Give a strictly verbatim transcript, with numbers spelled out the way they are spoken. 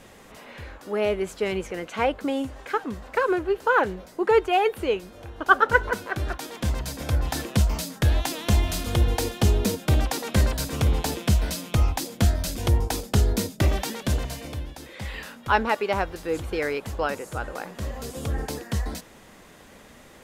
Where this journey's going to take me, come, come, it'll be fun. We'll go dancing. I'm happy to have the boob theory exploded, by the way.